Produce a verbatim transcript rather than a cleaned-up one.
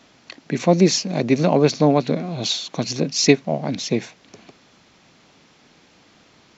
Before this I didn't always know what was considered safe or unsafe